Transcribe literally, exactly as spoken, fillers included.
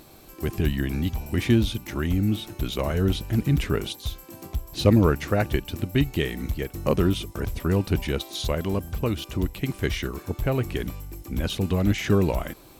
with their unique wishes, dreams, desires, and interests. Some are attracted to the big game, yet others are thrilled to just sidle up close to a kingfisher or pelican nestled on a shoreline.